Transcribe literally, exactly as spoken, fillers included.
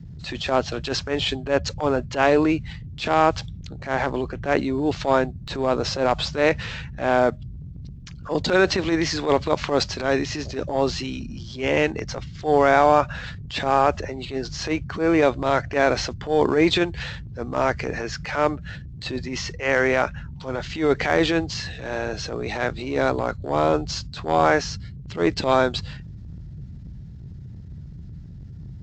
two charts that I just mentioned, that's on a daily chart. Okay, have a look at that. You will find two other setups there. Uh, Alternatively, this is what I've got for us today. This is the Aussie Yen. It's a four hour chart, and you can see clearly I've marked out a support region. The market has come to this area on a few occasions. Uh, so we have here like once, twice, three times.